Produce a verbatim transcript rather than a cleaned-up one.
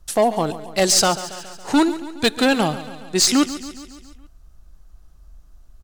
forhold. Altså, hun begynder ved slut